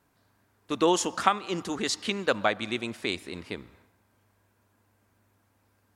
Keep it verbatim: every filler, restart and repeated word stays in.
to those who come into his kingdom by believing faith in him.